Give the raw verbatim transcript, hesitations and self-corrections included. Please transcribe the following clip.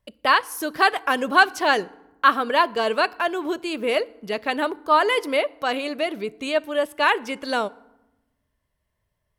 एकटा सुखद अनुभव छल आ हमरा गर्वक अनुभूति भेल जखन हम कॉलेजमे पहिल बेर वित्तीय पुरस्कार जीतलहुँ।